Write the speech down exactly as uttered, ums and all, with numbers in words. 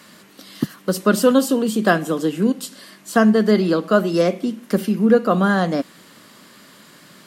Les persones sol·licitants dels ajuts s'han d'adherir al codi ètic que figura com a annex.